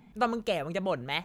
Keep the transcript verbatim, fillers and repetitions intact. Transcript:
ตอนมึงแก่มึงจะบ่นไหม